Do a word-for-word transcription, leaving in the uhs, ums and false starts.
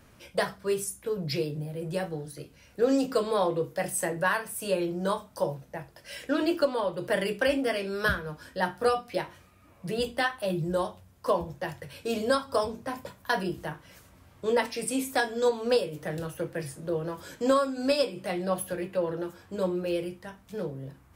da questo genere di abusi. L'unico modo per salvarsi è il no contact. L'unico modo per riprendere in mano la propria vita è il no contact. Il no contact a vita. Un narcisista non merita il nostro perdono, non merita il nostro ritorno, non merita nulla.